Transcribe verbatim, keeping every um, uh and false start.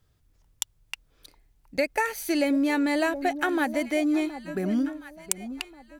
Ɖeka si le miame la ƒe amadede nye gbemu.